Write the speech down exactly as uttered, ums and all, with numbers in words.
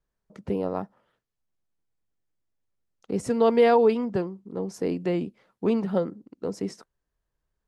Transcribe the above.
que tenha lá. Esse nome é Windham, não sei daí. Windham, não sei se tu